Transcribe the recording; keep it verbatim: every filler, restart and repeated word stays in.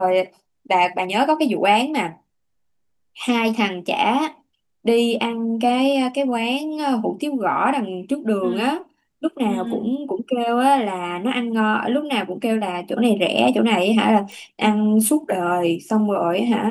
Rồi bà bà nhớ có cái vụ án mà hai thằng chả đi ăn cái cái quán ờ, hủ tiếu gõ đằng trước đường Ừ. á, lúc Ừ. nào Ừ. cũng cũng kêu á là nó ăn ngon, lúc nào cũng kêu là chỗ này rẻ, chỗ này hả là ăn suốt đời, xong rồi hả